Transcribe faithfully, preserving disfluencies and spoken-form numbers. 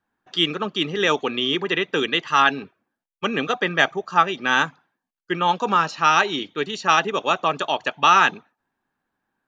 กินก็ต้องกินให้เร็วกว่านี้เพื่อจะได้ตื่นได้ทันมันเหมือนก็เป็นแบบทุกครั้งอีกนะคือน้องก็มาช้าอีกโดยที่ช้าที่บอกว่าตอนจะออกจากบ้าน